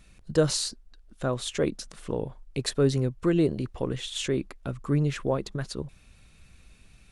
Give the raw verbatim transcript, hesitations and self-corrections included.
The dust fell straight to the floor, exposing a brilliantly polished streak of greenish-white metal.